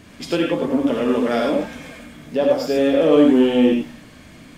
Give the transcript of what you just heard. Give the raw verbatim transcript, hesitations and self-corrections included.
Histórico porque nunca lo he logrado. Ya pasé, ay güey.